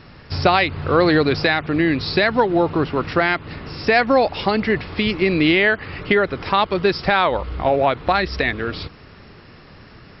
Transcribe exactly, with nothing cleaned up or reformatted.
site earlier this afternoon. Several workers were trapped several hundred feet in the air here at the top of this tower, all while bystanders